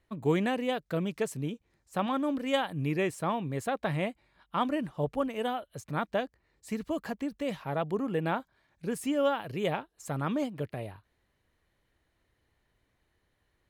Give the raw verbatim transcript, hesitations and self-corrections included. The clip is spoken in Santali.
ᱜᱚᱭᱱᱟ ᱨᱮᱭᱟᱜ ᱠᱟᱹᱢᱤᱠᱟᱹᱥᱱᱤ, ᱥᱟᱢᱟᱱᱚᱢ ᱨᱮᱭᱟᱜ ᱱᱤᱨᱟᱹᱭ ᱥᱟᱶ ᱢᱮᱥᱟ ᱛᱟᱦᱮᱸ ᱟᱢᱨᱮᱱ ᱦᱚᱯᱚᱱ ᱮᱨᱟ ᱥᱱᱟᱛᱚᱠ ᱥᱤᱨᱯᱟᱹ ᱠᱷᱟᱹᱛᱤᱨᱛᱮ ᱦᱟᱨᱟᱵᱩᱨᱩ ᱞᱮᱱᱟ ᱨᱟᱹᱥᱤᱭᱟᱹᱣᱟᱜ ᱨᱮᱭᱟᱜ ᱥᱟᱱᱟᱢᱮ ᱜᱚᱴᱟᱭᱟ ᱾